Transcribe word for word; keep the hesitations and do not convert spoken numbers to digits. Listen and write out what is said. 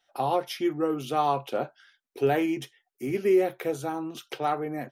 Archie Rosata played Elia Kazan's clarinet